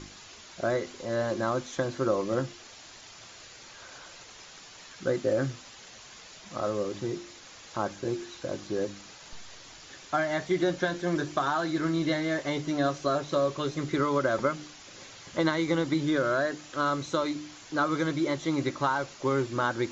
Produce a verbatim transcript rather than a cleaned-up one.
Alright, uh, now it's transferred over. Right there. Auto rotate. Hotfix. That's good. Alright, after you're done transferring the file, you don't need any anything else left, so close the computer or whatever. And now you're gonna be here, alright? Um, so now we're gonna be entering the class where's mod